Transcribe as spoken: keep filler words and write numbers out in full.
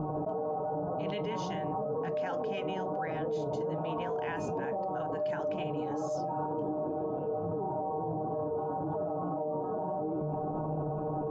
In addition, a calcaneal branch to the medial aspect of the calcaneus.